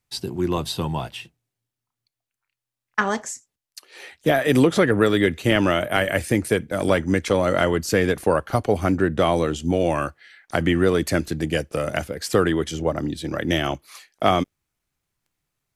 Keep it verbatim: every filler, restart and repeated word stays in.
that we love so much. Alex? Yeah, it looks like a really good camera. I, I think that, uh, like Mitchell, I, I would say that for a couple hundred dollars more, I'd be really tempted to get the F X thirty, which is what I'm using right now. Um,